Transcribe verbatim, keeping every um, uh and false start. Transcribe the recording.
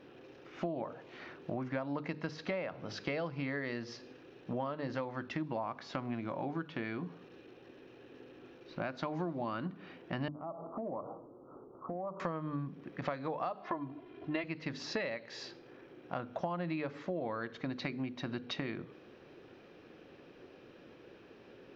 four. Well, we've got to look at the scale. The scale here is one is over two blocks, so I'm going to go over two. So that's over one, and then up four. Four from, if I go up from negative six, a quantity of four, it's going to take me to the two.